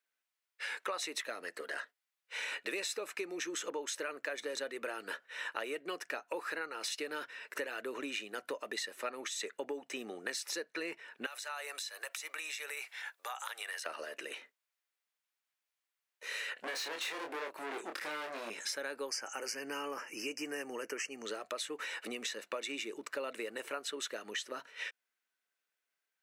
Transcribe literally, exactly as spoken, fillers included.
Klasická metoda. Dvě stovky mužů z obou stran každé řady bran a jednotka ochranná stěna, která dohlíží na to, aby se fanoušci obou týmů nestřetli, navzájem se nepřiblížili, ba ani nezahlédli. Dnes večer bylo kvůli utkání Saragossa-Arsenal jedinému letošnímu zápasu, v němž se v Paříži utkala dvě nefrancouzská mužstva,